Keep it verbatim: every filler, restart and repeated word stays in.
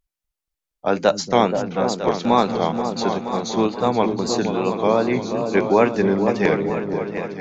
Għaldaqstant Transport Malta se tikkonsulta mal-Kunsilli Lokali rigward din il-materja.